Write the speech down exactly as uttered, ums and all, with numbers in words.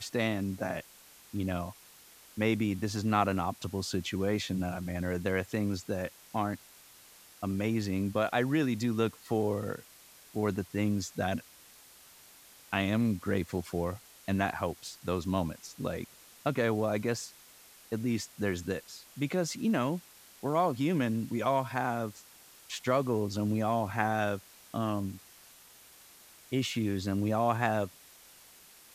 understand that, you know, maybe this is not an optimal situation that I'm in, or there are things that aren't amazing, but I really do look for for the things that I am grateful for, and that helps those moments. Like, okay, well, I guess at least there's this, because, you know, we're all human. We all have struggles, and we all have um, issues, and we all have